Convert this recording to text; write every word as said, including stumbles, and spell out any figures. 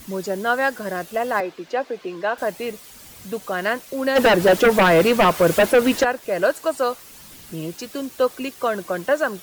म्हज्या नव्या घरांतल्या लायटीच्या फिटिंगाखातीर दुकानान उण्या दर्ज्याच्यो वायरी वापरपाचो विचार केलोच कसो हें चिंतून तकली कणकणटा सामकी.